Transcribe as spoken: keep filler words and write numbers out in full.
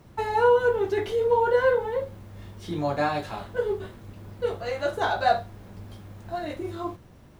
แล้วหนูจะคีโมได้ไหมคีโมได้ครับหนูไปรักษาแบบอะไรที่เขา